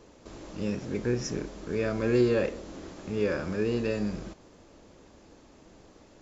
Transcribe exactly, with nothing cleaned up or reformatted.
yes because we are Malay right we are Malay then